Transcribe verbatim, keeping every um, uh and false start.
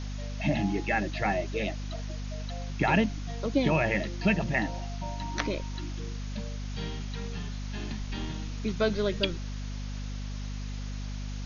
And you gotta try again. Got it? Okay. Go ahead. Click a pen. Okay. These bugs are like those